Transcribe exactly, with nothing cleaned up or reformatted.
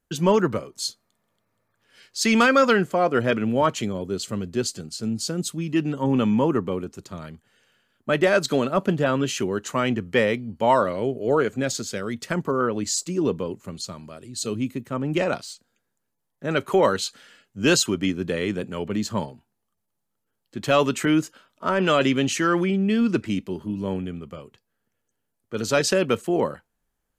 motorboats. See, my mother and father had been watching all this from a distance, and since we didn't own a motorboat at the time, my dad's going up and down the shore trying to beg, borrow, or if necessary, temporarily steal a boat from somebody so he could come and get us. And of course, this would be the day that nobody's home. To tell the truth, I'm not even sure we knew the people who loaned him the boat. But as I said before,